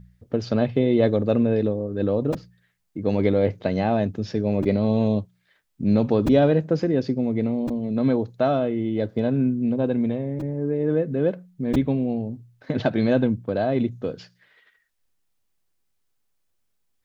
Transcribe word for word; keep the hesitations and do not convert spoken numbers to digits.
personajes y acordarme de, lo- de los otros, y como que los extrañaba, entonces como que no, no podía ver esta serie, así como que no, no me gustaba y al final no la terminé de, de- de ver, me vi como la primera temporada y listo eso.